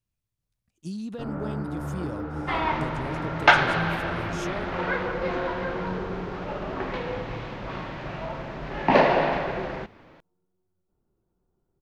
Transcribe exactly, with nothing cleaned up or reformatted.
Even when you feel that your expectations are falling short,